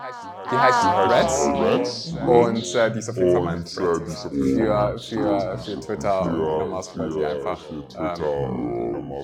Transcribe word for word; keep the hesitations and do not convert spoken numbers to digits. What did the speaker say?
Die heißen Reds und äh, die ist auf jeden Fall mein Friend für, für, für Twitter und Musk, weil sie einfach ähm,